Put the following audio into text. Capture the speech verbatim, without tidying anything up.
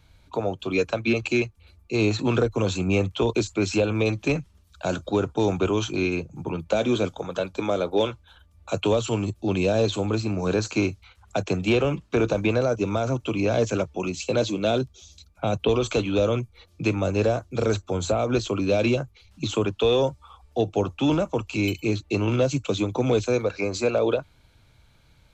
como autoridad también que es un reconocimiento especialmente al Cuerpo de Bomberos eh, Voluntarios, al comandante Malagón, a todas sus unidades, hombres y mujeres que atendieron, pero también a las demás autoridades, a la Policía Nacional, a todos los que ayudaron de manera responsable, solidaria y sobre todo oportuna, porque es en una situación como esa de emergencia, Laura,